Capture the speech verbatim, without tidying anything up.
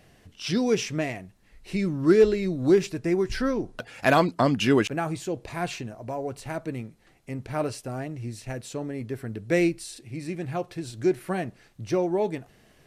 Jewish man. He really wished that they were true. And I'm I'm Jewish. But now he's so passionate about what's happening in Palestine. He's had so many different debates. He's even helped his good friend, Joe Rogan.